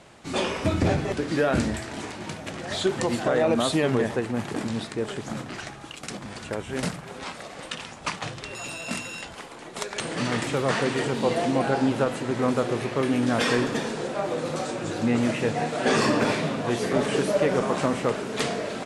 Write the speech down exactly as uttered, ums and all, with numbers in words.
To idealnie. Szybko, wspaniale, przyjemnie. Bo jesteśmy jednym z pierwszych narciarzy. No i trzeba powiedzieć, że po modernizacji wygląda to zupełnie inaczej. Zmienił się wystrój wszystkiego, począwszy od